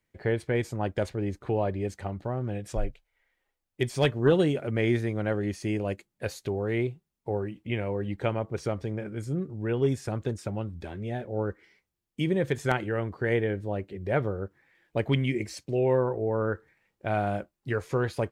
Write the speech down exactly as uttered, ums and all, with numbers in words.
creative space, and like that's where these cool ideas come from. And it's like it's like really amazing whenever you see like a story, or you know, or you come up with something that isn't really something someone's done yet, or even if it's not your own creative like endeavor, like when you explore or uh your first like